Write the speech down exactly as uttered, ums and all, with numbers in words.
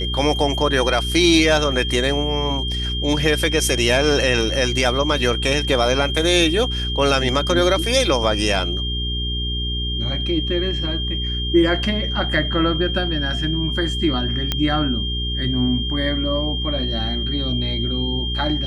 como con coreografías, donde tienen un, un jefe que sería el, el- el diablo mayor, que es el que va delante de ellos, con la misma coreografía y los va guiando. Ah, qué interesante. Mira que acá en Colombia también hacen un festival del diablo en un pueblo por allá en Río Negro, Caldas.